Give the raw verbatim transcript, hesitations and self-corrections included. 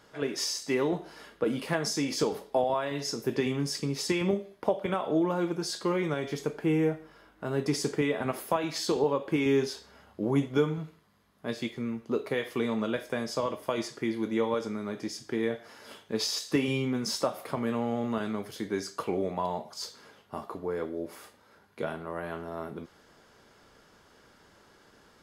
It's still, but you can see sort of eyes of the demons. Can you see them all popping up all over the screen? They just appear and they disappear, and a face sort of appears with them. As you can look carefully on the left hand side, a face appears with the eyes and then they disappear. There's steam and stuff coming on, and obviously there's claw marks like a werewolf going around. Uh, the